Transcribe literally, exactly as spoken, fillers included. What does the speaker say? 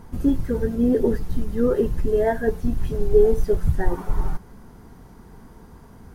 Il a été tourné au studio Éclair d'Épinay-sur-Seine.